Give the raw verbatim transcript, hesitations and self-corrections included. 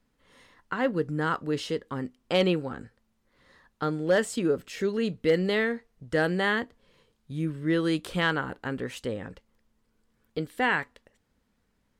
I would not wish it on anyone. Unless you have truly been there, done that, you really cannot understand. In fact,